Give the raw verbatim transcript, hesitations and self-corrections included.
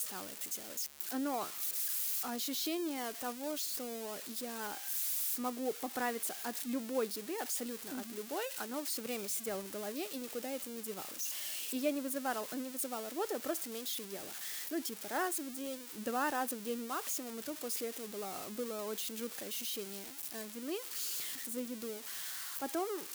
стала это делать. Но ощущение того, что я могу поправиться от любой еды, абсолютно mm-hmm. от любой, оно все время сидело в голове, и никуда это не девалось. И я не вызывала, не вызывала рвоту, я просто меньше ела. Ну, типа, раз в день, два раза в день максимум, и то после этого было, было очень жуткое ощущение э, вины за еду. Потом